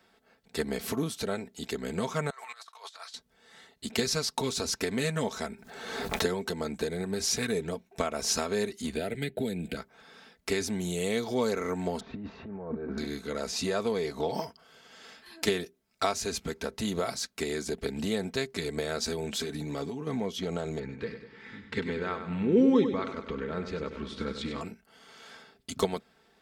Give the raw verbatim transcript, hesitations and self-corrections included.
que me frustran y que me enojan algunas cosas, y que esas cosas que me enojan tengo que mantenerme sereno para saber y darme cuenta que es mi ego hermosísimo, desgraciado ego, que hace expectativas, que es dependiente, que me hace un ser inmaduro emocionalmente, que me da muy baja tolerancia a la frustración, y como